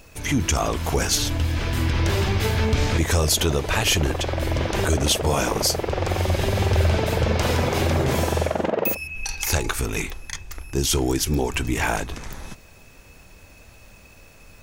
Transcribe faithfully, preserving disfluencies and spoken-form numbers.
Futile quest. Because to the passionate go the spoils. Thankfully, there's always more to be had.